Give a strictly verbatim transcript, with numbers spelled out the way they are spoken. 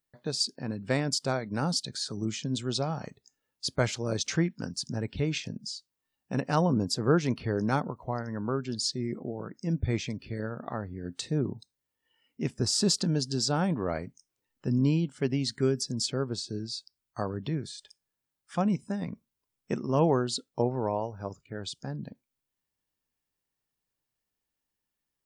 practice and advanced diagnostic solutions reside, specialized treatments, medications, and elements of urgent care not requiring emergency or inpatient care are here too. If the system is designed right, the need for these goods and services are reduced. Funny thing, it lowers overall healthcare spending.